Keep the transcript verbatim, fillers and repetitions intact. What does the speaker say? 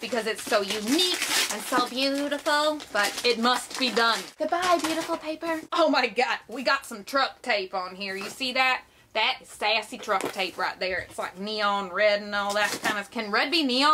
because it's so unique and so beautiful, but it must be done. Goodbye, beautiful paper. Oh my God, we got some truck tape on here. You see that? That is sassy truck tape right there. It's like neon red and all that kind of. Can red be neon?